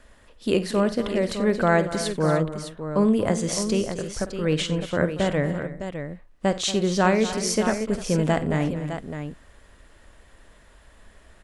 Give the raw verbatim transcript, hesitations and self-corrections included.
He exhorted her to regard this world only as a state of preparation for a better, that she desired to sit up with him that night.